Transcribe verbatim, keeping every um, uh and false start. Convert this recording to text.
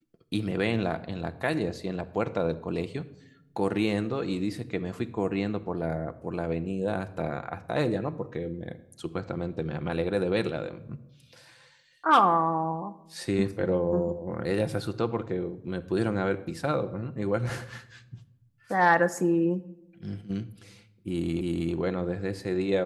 y me ve en la, en la calle, así en la puerta del colegio, corriendo y dice que me fui corriendo por la, por la avenida hasta, hasta ella, ¿no? Porque me- supuestamente me, me alegré de verla. de- Oh. Sí, pero ella se asustó porque me pudieron haber pisado, ¿no? Igual. Claro, sí. Ujú. Y bueno, desde ese día